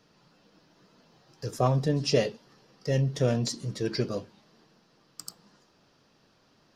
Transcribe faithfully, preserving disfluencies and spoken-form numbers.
The fountain jet then turns into a dribble.